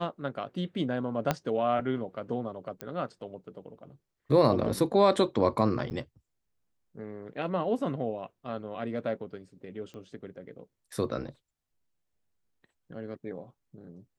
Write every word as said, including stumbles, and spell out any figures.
なんか ティーピー ないまま出して終わるのかどうなのかっていうのがちょっと思ってるところかな。どうなんだろう、そこはちょっとわかんないね。うん。いや、まあ、王さんの方は、あの、ありがたいことについて了承してくれたけど。そうだね。ありがたいわ。うん。